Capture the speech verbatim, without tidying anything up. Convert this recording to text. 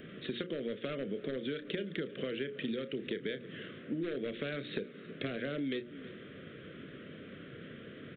C'est ça qu'on va faire. On va conduire quelques projets pilotes au Québec où on va faire cette paramétrie